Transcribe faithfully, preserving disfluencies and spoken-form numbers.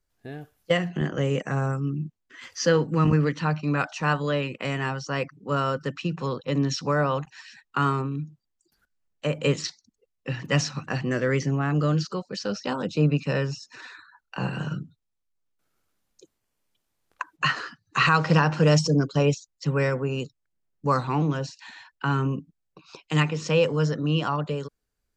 Yeah. Definitely. Um, so when we were talking about traveling, and I was like, well, the people in this world, um, it, it's that's another reason why I'm going to school for sociology because uh, how could I put us in a place to where we were homeless? Um, and I could say it wasn't me all day